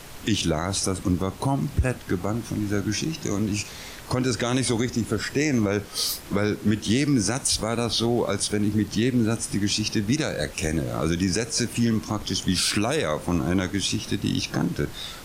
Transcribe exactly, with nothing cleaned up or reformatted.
ich las das und war komplett gebannt von dieser Geschichte und ich konnte es gar nicht so richtig verstehen, weil, weil mit jedem Satz war das so, als wenn ich mit jedem Satz die Geschichte wiedererkenne. Also die Sätze fielen praktisch wie Schleier von einer Geschichte, die ich kannte.